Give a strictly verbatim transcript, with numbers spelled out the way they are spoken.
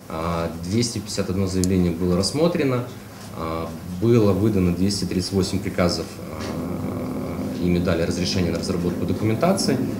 двести пятьдесят одно заявление было рассмотрено, было выдано двести тридцать восемь приказов, ими дали разрешение на разработку документации.